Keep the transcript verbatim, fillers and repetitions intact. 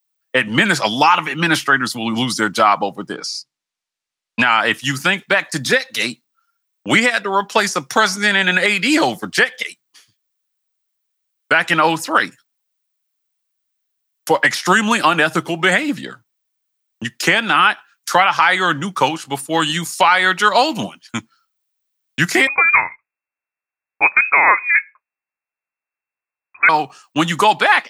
Administ- a lot of administrators will lose their job over this. Now, if you think back to JetGate, we had to replace a president and an A D over JetGate back in oh three for extremely unethical behavior. You cannot try to hire a new coach before you fired your old one. You can't. So when you go back